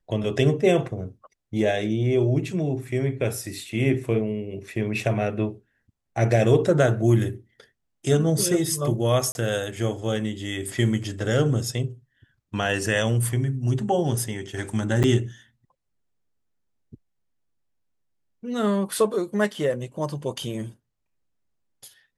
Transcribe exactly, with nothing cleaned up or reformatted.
quando eu tenho tempo, né? E aí, o último filme que eu assisti foi um filme chamado A Garota da Agulha. Eu Não não sei conheço, se tu não. gosta, Giovanni, de filme de drama, assim, mas é um filme muito bom, assim, eu te recomendaria. Não, sobre, como é que é? Me conta um pouquinho.